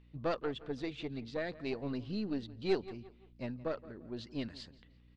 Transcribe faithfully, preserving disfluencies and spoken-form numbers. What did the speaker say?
Butler's position exactly, only he was guilty and Butler was innocent.